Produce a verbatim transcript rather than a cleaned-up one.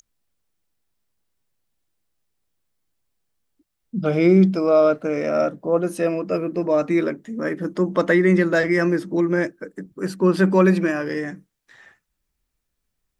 भाई तो बात है यार, कॉलेज सेम होता फिर तो बात ही अलग थी भाई। फिर तो पता ही नहीं चलता है कि हम स्कूल में, स्कूल से कॉलेज में आ गए हैं।